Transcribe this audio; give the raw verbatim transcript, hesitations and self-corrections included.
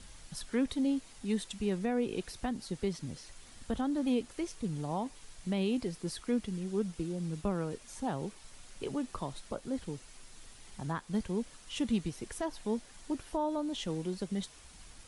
Scrutiny used to be a very expensive business, but under the existing law, made as the scrutiny would be in the borough itself, it would cost but little, and that little, should he be successful, would fall on the shoulders of Mister